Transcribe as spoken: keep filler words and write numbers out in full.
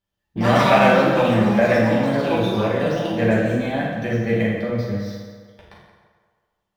No ha parado de aumentar el número de usuarios de la línea desde entonces.